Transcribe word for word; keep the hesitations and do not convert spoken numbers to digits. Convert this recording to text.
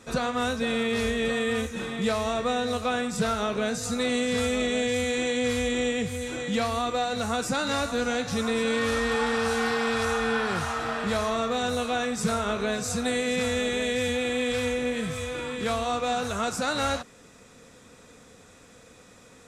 اعتمدي يا أبا القيس أغثني يا أبا الحسن أدركني يا أبا القيس أغثني يا أبا الحسن